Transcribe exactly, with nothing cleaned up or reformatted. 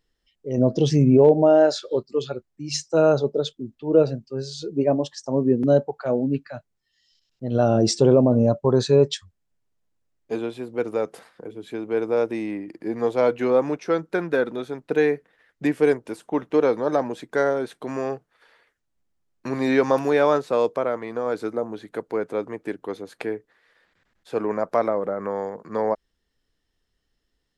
en otros idiomas, otros artistas, otras culturas. Entonces, digamos que estamos viviendo una época única en la historia de la humanidad por ese hecho. Eso sí es verdad, eso sí es verdad y, y nos ayuda mucho a entendernos entre diferentes culturas, ¿no? La música es como un idioma muy avanzado para mí, ¿no? A veces la música puede transmitir cosas que solo una palabra no, no va.